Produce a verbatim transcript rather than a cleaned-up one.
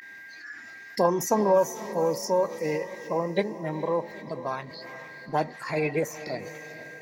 Thompson was also a founding member of the band That Hades Strength.